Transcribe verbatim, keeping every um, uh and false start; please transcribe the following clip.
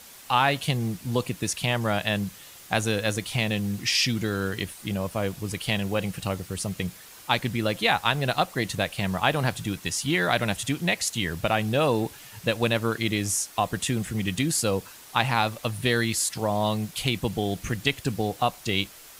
I can look at this camera and as a as a Canon shooter, if you know if I was a Canon wedding photographer or something, I could be like, yeah, I'm going to upgrade to that camera. I don't have to do it this year. I don't have to do it next year. But I know that whenever it is opportune for me to do so, I have a very strong, capable, predictable update